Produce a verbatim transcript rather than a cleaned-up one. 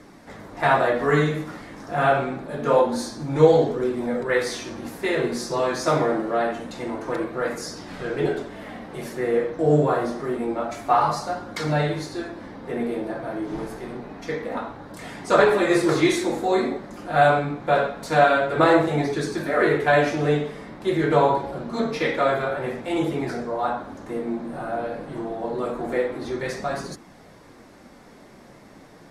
How they breathe. Um, a dog's normal breathing at rest should be fairly slow, somewhere in the range of ten or twenty breaths per minute. If they're always breathing much faster than they used to, then again that may be worth getting checked out. So hopefully this was useful for you, um, but uh, the main thing is just to very occasionally give your dog a good check over, and if anything isn't right, then uh, your local vet is your best place to